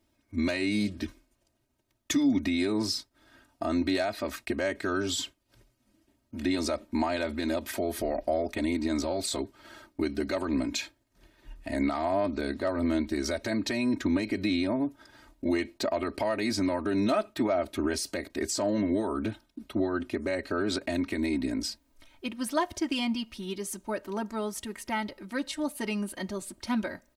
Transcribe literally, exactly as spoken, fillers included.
made two deals on behalf of Quebecers, deals that might have been helpful for all Canadians also, with the government. And now the government is attempting to make a deal with other parties in order not to have to respect its own word toward Quebecers and Canadians. It was left to the N D P to support the Liberals to extend virtual sittings until September.